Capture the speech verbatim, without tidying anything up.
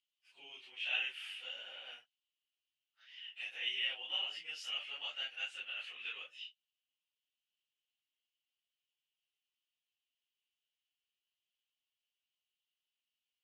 سكوت ومش عارف آه، كانت ايام والله العظيم يا اسطى. الافلام وقتها كانت احسن من الافلام دلوقتي.